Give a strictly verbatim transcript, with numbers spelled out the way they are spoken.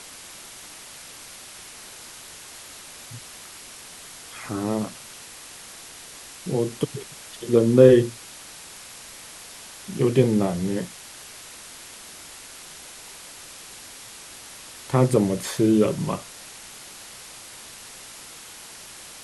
哈，我对人类有点难呢。他怎么吃人嘛？